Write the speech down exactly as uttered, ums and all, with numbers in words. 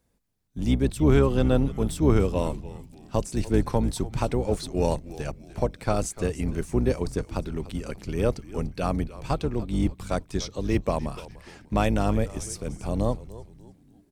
Liebe Zuhörerinnen und Zuhörer, herzlich willkommen zu Patho aufs Ohr, der Podcast, der Ihnen Befunde aus der Pathologie erklärt und damit Pathologie praktisch erlebbar macht. Mein Name ist Sven Perner